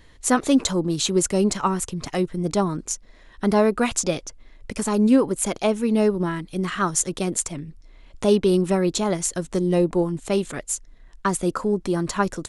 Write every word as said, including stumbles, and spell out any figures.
Something told me she was going to ask him to open the dance, and I regretted it, because I knew it would set every nobleman in the house against him, they being very jealous of the low-born favourites, as they called the untitled